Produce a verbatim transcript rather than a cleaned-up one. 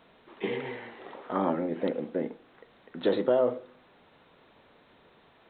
Oh, let me think, let me think. Jesse Powell?